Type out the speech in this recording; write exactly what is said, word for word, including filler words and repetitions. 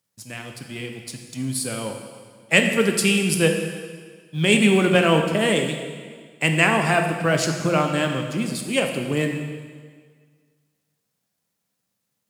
is now to be able to do so. And for the teams that maybe would have been okay and now have the pressure put on them of, Jesus, we have to win